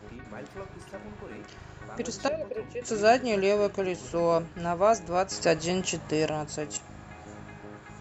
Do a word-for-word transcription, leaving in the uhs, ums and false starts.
перестали крутиться заднее левое колесо на ваз двадцать один четырнадцать.